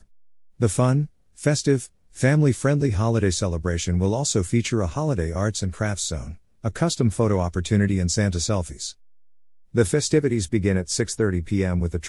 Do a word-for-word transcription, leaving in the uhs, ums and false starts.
The fun, festive, family-friendly holiday celebration will also feature a holiday arts and crafts zone, a custom photo opportunity and Santa selfies. The festivities begin at six thirty p m with the